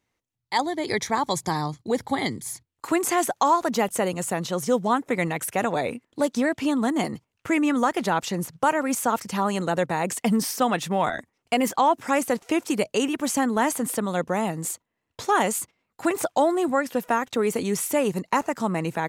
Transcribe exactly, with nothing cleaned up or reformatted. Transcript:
Elevate your travel style with Quince. Quince has all the jet-setting essentials you'll want for your next getaway, like European linen, premium luggage options, buttery soft Italian leather bags, and so much more. And is all priced at fifty to eighty percent less than similar brands. Plus, Quince only works with factories that use safe and ethical manufacturing